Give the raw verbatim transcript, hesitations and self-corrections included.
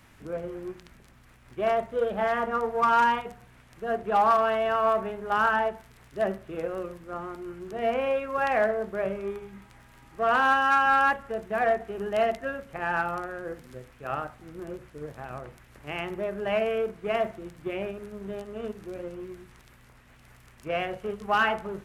When Jesse had a wife, the joy of his life, the children, they were brave. But the dirty little cowards that shot Mister Howard, and they've laid Jesse James in his grave. Jesse's wife was